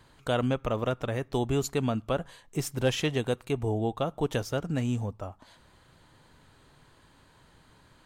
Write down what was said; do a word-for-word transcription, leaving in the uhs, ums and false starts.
कर्म में प्रवृत्त रहे तो भी उसके मन पर इस दृश्य जगत के भोगों का कुछ असर नहीं होता।